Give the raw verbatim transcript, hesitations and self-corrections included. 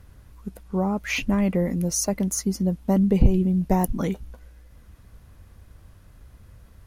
with Rob Schneider in the second season of Men Behaving Badly.